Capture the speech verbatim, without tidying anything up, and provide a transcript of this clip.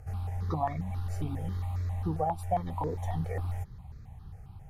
Glenn Seaman, who less than a goaltender.